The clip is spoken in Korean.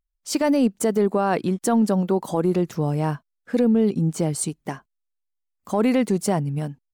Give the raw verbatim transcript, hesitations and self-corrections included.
시간의 입자들과 일정 정도 거리를 두어야 흐름을 인지할 수 있다. 거리를 두지 않으면